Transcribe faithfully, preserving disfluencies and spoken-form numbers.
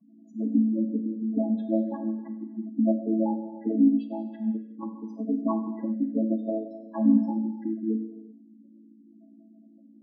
einundzwanzig Juli